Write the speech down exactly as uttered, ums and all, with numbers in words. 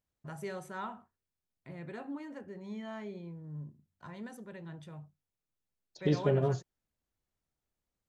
fantasiosa, eh, pero es muy entretenida y mm, a mí me súper enganchó. Sí, Pero bueno, suena, ya